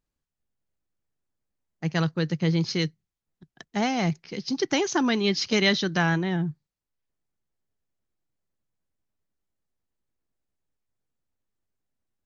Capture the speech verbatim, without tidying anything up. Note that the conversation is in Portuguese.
Aquela coisa que a gente. É, que a gente tem essa mania de querer ajudar, né?